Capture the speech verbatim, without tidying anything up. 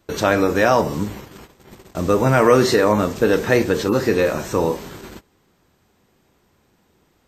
the title of the album, but when I wrote it on a bit of paper to look at it, I thought,